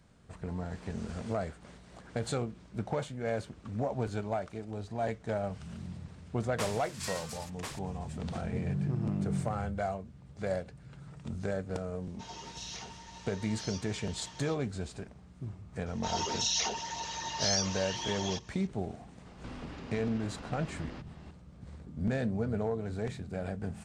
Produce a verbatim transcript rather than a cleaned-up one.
African-American life. And so the question you asked, what was it like? It was like uh, was like a light bulb almost going off in my head mm-hmm. to find out that that um, that these conditions still existed mm-hmm. in America, and that there were people in this country, men, women, organizations that have been